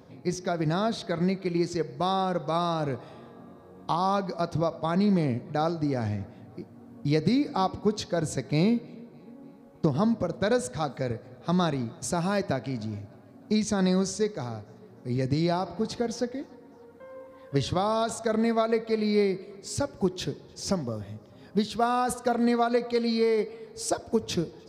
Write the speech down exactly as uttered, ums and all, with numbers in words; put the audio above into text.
इसका विनाश करने के लिए इसे बार बार आग अथवा पानी में डाल दिया है। यदि आप कुछ कर सकें तो हम पर तरस खाकर हमारी सहायता कीजिए। ईसा ने उससे कहा, यदि आप कुछ कर सके, विश्वास करने वाले के लिए सब कुछ संभव है। विश्वास करने वाले के लिए सब कुछ